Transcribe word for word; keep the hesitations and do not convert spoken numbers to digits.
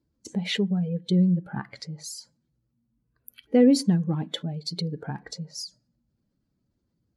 special way of doing the practice. There is no right way to do the practice.